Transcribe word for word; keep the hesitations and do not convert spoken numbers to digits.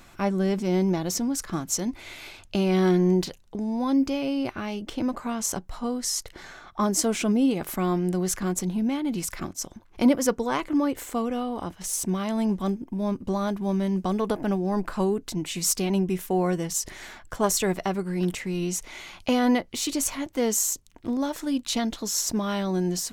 I live in Madison, Wisconsin, and one day I came across a post on social media from the Wisconsin Humanities Council. And it was a black and white photo of a smiling blonde woman bundled up in a warm coat, and she's standing before this cluster of evergreen trees. And she just had this lovely, gentle smile and this